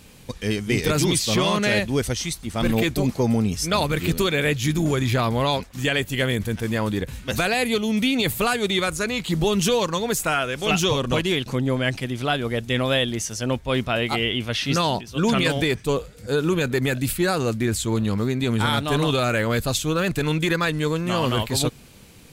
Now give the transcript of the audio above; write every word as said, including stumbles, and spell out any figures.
eh, in è trasmissione, giusto, no? Cioè, due fascisti fanno tu, un comunista. No, perché tu ne reggi due, diciamo, no? Dialetticamente intendiamo dire. Beh, Valerio Lundini e Flavio Di Vazzanicchi, buongiorno, come state? Buongiorno. Puoi dire il cognome anche di Flavio, che è De Novellis, se no poi pare che ah, i fascisti no, lui mi ha detto eh, lui mi ha, de- mi ha diffidato dal dire il suo cognome, quindi io mi sono ah, attenuto no, no. alla regola, mi ha detto assolutamente non dire mai il mio cognome, no, no, perché comunque... so